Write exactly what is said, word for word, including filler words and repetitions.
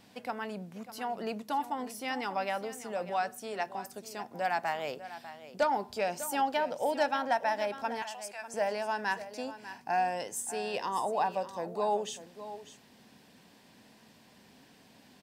comment les boutons, les boutons fonctionnent et on va regarder aussi le boîtier et la construction de l'appareil. Donc, si on regarde au devant de l'appareil, première chose que vous allez remarquer, euh, c'est en haut à votre gauche.